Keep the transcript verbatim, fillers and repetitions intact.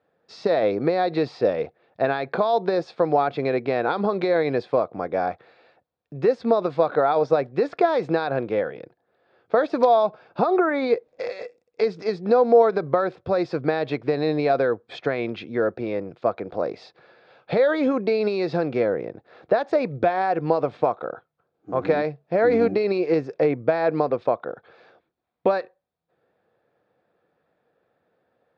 say, may I just say, and I called this from watching it again. I'm Hungarian as fuck, my guy. This motherfucker, I was like, this guy's not Hungarian. First of all, Hungary is, is no more the birthplace of magic than any other strange European fucking place. Harry Houdini is Hungarian. That's a bad motherfucker. Okay? Mm-hmm. Harry mm-hmm. Houdini is a bad motherfucker. But